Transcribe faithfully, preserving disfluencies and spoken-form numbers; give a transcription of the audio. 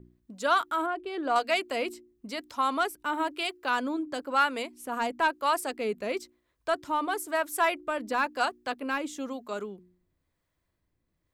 जँ अहाँकेँ लगैत अछि जे थॉमस अहाँकेँ कानून तकबामे सहायता कऽ सकैत अछि तँ थॉमस वेबसाइट पर जा कऽ तकनाइ शुरू करू।